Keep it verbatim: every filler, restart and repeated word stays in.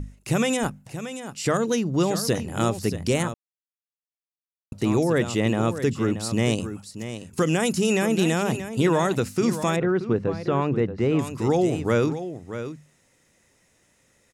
Coming up, coming up, Charlie Wilson Charlie of Wilson The Gap. The origin, the origin of the group's, of name. The group's name. From nineteen ninety-nine, here are the Foo Fighters with a song that Dave Grohl wrote.